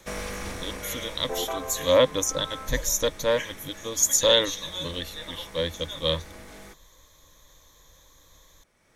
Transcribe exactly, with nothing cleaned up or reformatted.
Grund für den Absturz war, dass eine Textdatei mit Windows-Zeilenumbrüchen gespeichert war.